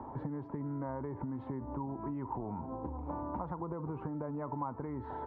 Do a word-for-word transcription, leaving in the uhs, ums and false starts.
είναι στην ρύθμιση του ήχου. Μας ακούτε από τους ενενήντα εννέα κόμμα τρία